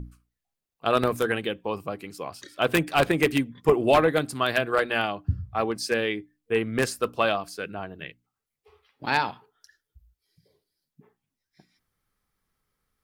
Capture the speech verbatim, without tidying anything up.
I don't know if they're going to get both Vikings losses. I think I think if you put water gun to my head right now, I would say they missed the playoffs at nine and eight. Wow.